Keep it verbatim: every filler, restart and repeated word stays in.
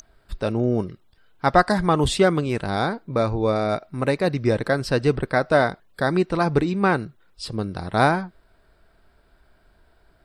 yaftanun. Apakah manusia mengira bahwa mereka dibiarkan saja berkata, kami telah beriman, sementara